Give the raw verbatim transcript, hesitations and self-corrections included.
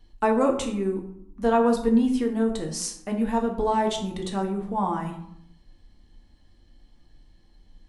I wrote to you that I was beneath your notice, and you have obliged me to tell you why.